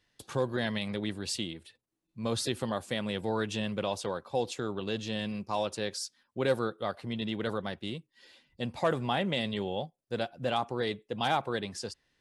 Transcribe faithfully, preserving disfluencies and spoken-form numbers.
programming that we've received, mostly from our family of origin, but also our culture, religion, politics, whatever, our community, whatever it might be. And part of my manual that that operate that my operating system